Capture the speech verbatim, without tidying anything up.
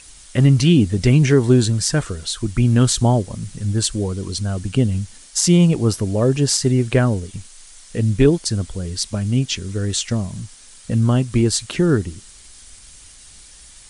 And indeed, the danger of losing Sepphoris would be no small one in this war that was now beginning, seeing it was the largest city of Galilee, and built in a place by nature very strong, and might be a security